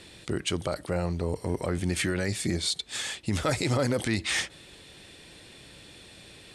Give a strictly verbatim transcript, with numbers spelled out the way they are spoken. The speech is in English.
spiritual background, or, or, or even if you're an atheist, you might you might not be